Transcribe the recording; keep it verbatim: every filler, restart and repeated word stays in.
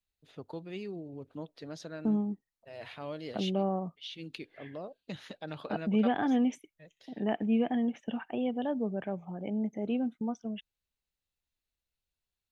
في كوبري وتنطي مثلا اه. آه، حوالي عشرين الله. عشرين كيلو. الله انا خ... آه، انا دي بخاف بقى انا اصلا. نفسي. لا دي بقى انا نفسي اروح اي بلد واجربها، لان تقريبا في مصر مش